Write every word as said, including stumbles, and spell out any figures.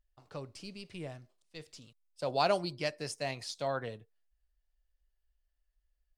code T B P N fifteen. So why don't we get this thing started